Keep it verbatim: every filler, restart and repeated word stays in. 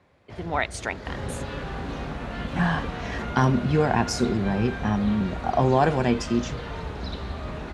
the more it strengthens. Yeah, um, you are absolutely right. Um, a lot of what I teach